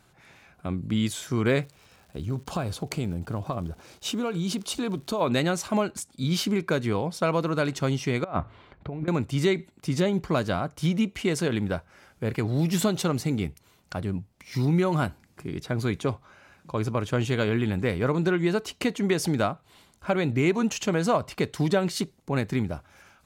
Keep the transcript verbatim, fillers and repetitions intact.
미술의 유파에 속해 있는 그런 화가입니다. 십일월 이십칠일부터 내년 삼월 이십일까지요. 살바도르 달리 전시회가 동대문 디제이, 디자인 플라자 디디피에서 열립니다. 왜 이렇게 우주선처럼 생긴 아주 유명한 그 장소 있죠. 거기서 바로 전시회가 열리는데 여러분들을 위해서 티켓 준비했습니다. 하루에 네 분 추첨해서 티켓 두 장씩 보내드립니다.